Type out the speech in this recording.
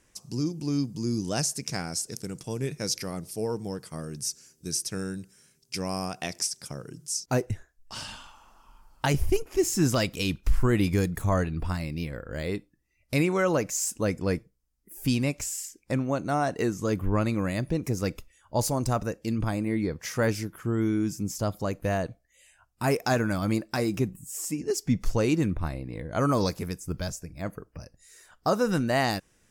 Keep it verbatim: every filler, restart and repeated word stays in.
Blue, blue, blue, less to cast if an opponent has drawn four or more cards this turn. Draw X cards. I I think this is like a pretty good card in Pioneer, right? Anywhere like like like Phoenix and whatnot is like running rampant because like also on top of that in Pioneer you have Treasure Cruise and stuff like that. I, I don't know. I mean, I could see this be played in Pioneer. I don't know like if it's the best thing ever, but other than that,